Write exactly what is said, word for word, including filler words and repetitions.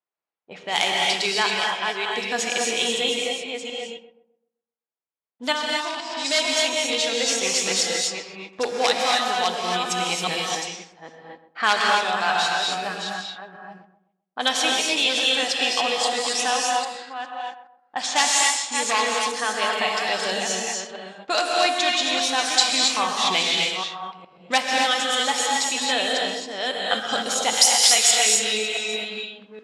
If they're able to do that, because it isn't easy. Now, you may be thinking as you're listening to this, but what if I'm the one who needs to be honest? How do I go about showing that? And I think the key is first being honest with yourself. Assess your roles and how they affect others, but avoid judging yourself too harshly. Recognise there's a lesson to be learned and put the steps in place for you.